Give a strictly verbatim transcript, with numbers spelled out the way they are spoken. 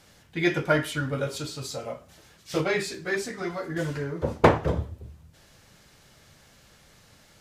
to get the pipes through, but that's just a setup. So basic, basically what you're going to do